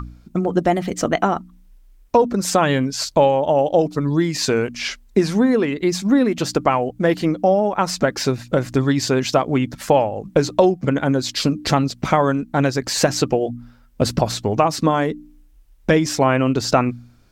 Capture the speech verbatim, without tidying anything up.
and what the benefits of it are. Open science or, or open research is really, it's really just about making all aspects of, of the research that we perform as open and as tr- transparent and as accessible as possible. That's my baseline understanding.